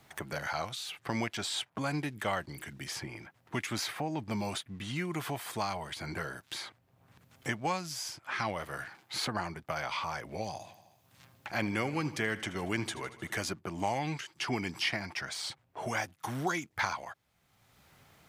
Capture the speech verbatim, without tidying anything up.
of their house, from which a splendid garden could be seen, which was full of the most beautiful flowers and herbs. It was, however, surrounded by a high wall, and no one dared to go into it because it belonged to an enchantress who had great power.